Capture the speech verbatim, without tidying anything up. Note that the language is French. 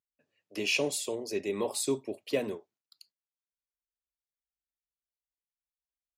des chansons et des morceaux pour piano.